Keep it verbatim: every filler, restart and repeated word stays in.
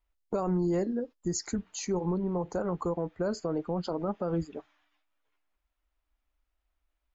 Parmi elles, des sculptures monumentales encore en place dans les grands jardins parisiens.